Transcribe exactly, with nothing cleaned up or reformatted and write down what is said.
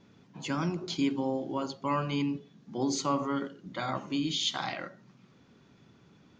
John Keble was born in Bolsover, Derbyshire.